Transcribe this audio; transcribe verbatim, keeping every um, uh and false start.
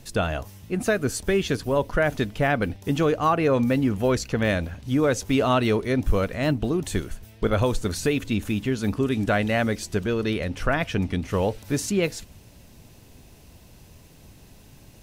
style. Inside the spacious, well-crafted cabin, enjoy audio menu voice command, U S B audio input, and Bluetooth. With a host of safety features including dynamic stability and traction control, the C X